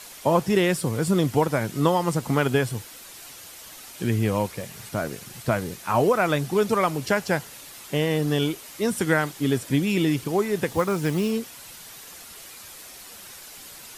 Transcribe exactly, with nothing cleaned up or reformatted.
Oh, tire eso, eso no importa, no vamos a comer de eso. Y dije, ok, está bien, está bien. Ahora la encuentro a la muchacha en el Instagram y le escribí y le dije, oye, ¿te acuerdas de mí?